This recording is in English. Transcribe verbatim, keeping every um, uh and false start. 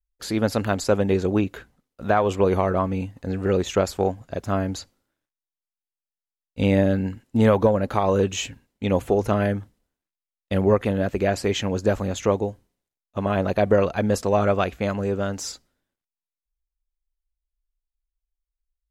even sometimes seven days a week. That was really hard on me and really stressful at times. And, you know, going to college, you know, full time and working at the gas station was definitely a struggle of mine. Like I barely, I missed a lot of like family events.